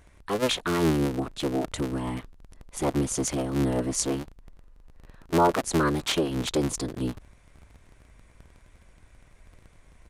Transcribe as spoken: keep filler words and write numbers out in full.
"I wish I knew what you ought to wear," said Missus Hale nervously. Margaret's manner changed instantly.